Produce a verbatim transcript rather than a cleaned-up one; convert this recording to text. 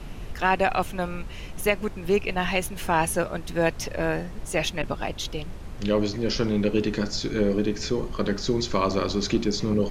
gerade auf einem sehr guten Weg in einer heißen Phase und wird äh, sehr schnell bereitstehen. Ja, wir sind ja schon in der Redaktion, äh, Redaktionsphase, also es geht jetzt nur noch